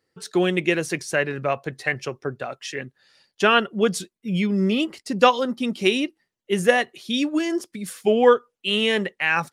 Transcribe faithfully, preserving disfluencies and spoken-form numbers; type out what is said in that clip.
It's going to get us excited about potential production. John, what's unique to Dalton Kincaid is that he wins before and after